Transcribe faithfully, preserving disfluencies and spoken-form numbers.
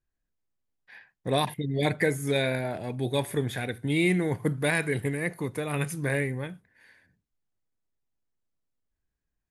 راح في مركز آه، ابو كفر مش عارف مين واتبهدل هناك وطلع ناس بهايمه.